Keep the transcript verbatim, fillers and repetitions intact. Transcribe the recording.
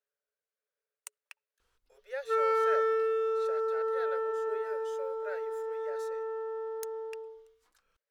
Obi a show say shatade na ho so ye nso bra yefuro yi ase.